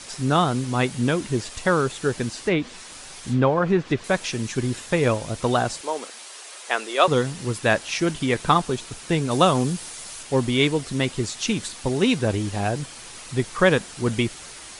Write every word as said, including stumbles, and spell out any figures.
None might note his terror-stricken state, nor his defection should he fail at the last moment. And the other was that should he accomplish the thing alone, or be able to make his chiefs believe that he had, the credit would be